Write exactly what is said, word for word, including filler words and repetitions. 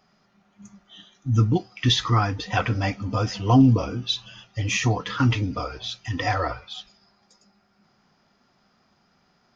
The book describes how to make both longbows and short hunting bows and arrows.